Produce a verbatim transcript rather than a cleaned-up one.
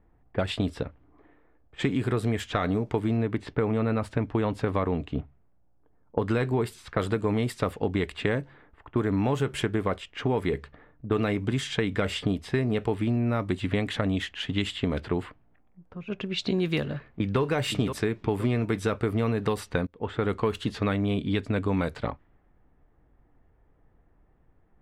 Gaśnice. Przy ich rozmieszczaniu powinny być spełnione następujące warunki. Odległość z każdego miejsca w obiekcie, w którym może przebywać człowiek, do najbliższej gaśnicy nie powinna być większa niż trzydzieści metrów. To rzeczywiście niewiele. I do gaśnicy I do... powinien być zapewniony dostęp o szerokości co najmniej jednego metra.